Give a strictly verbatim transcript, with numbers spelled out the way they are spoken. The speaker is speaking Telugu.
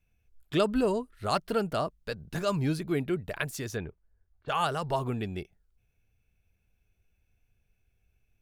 క్లబ్లో రాత్రంతా పెద్దగా మ్యూజిక్ వింటూ డాన్స్ చేసాను. చాలా బాగుండింది.